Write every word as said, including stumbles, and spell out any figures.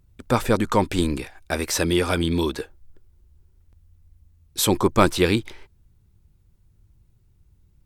Il part faire du camping avec sa meilleure amie Maude. Son copain Thierry